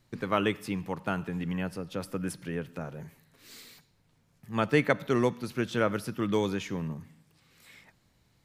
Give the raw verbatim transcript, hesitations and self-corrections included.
câteva lecții importante în dimineața aceasta despre iertare. Matei, capitolul optsprezece, la versetul douăzeci și unu.